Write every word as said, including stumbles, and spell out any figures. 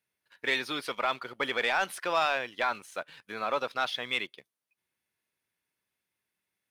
реализуется в рамках Боливарианского альянса для народов нашей Америки.